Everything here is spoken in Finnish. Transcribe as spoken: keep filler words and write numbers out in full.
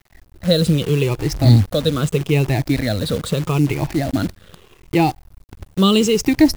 Helsingin yliopiston mm. kotimaisten kielten ja kirjallisuuksien kandiohjelman. Ja mä olin siis tykäst,